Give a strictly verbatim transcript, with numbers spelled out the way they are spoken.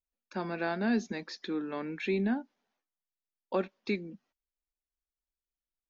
Tamarana is next to Londrina, Ortigosa